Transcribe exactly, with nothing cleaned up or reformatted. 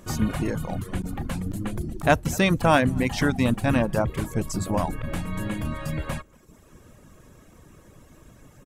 vehicle. At the same time, make sure the antenna adapter fits as well.